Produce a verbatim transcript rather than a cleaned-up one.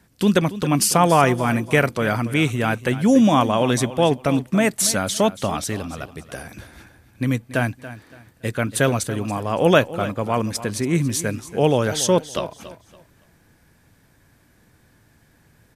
Tuntemattoman salaivainen kertojahan vihjaa, että Jumala olisi polttanut metsää sotaa silmällä pitäen. Nimittäin, eikä nyt sellaista Jumalaa olekaan, joka valmistelisi ihmisten oloja sotaa.